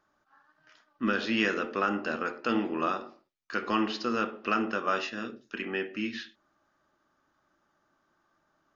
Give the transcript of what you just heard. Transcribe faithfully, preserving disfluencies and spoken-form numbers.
Masia de planta rectangular que consta de planta baixa, primer pis.